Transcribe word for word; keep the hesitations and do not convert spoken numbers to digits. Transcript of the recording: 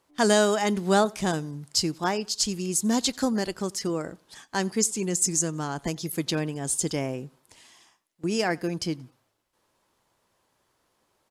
Hello and welcome to Y H T V's Magical Medical Tour. I'm Christina Souza-Ma. Thank you for joining us today. We are going to